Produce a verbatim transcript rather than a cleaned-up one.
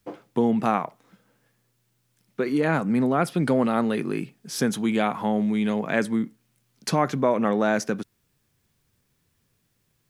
Boom, pow. But yeah, I mean, a lot's been going on lately since we got home. We, you know, as we talked about in our last episode,